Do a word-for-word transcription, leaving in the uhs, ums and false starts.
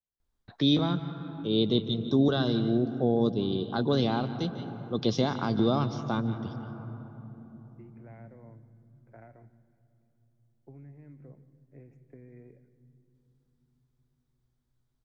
activa, eh, de pintura, de dibujo, de algo de arte, lo que sea, ayuda bastante. Sí, claro, claro. Un ejemplo, este,